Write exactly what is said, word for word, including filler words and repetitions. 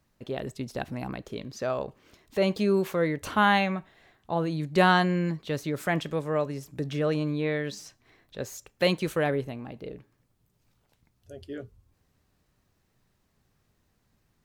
Like, yeah, this dude's definitely on my team. So thank you for your time, all that you've done, just your friendship over all these bajillion years. Just thank you for everything, my dude. Thank you.